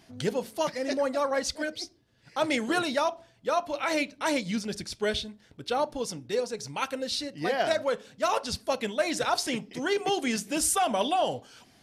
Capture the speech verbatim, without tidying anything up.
give a fuck anymore when y'all write scripts? I mean, really, y'all y'all put I hate I hate using this expression, but y'all pull some Deus Ex Machina shit yeah. like that where y'all just fucking lazy. I've seen three movies this summer alone